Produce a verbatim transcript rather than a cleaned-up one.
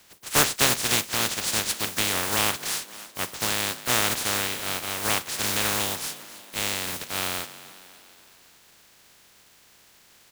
first density consciousness would be our rocks, our plant, or I'm sorry, uh, uh, rocks and minerals, and uh,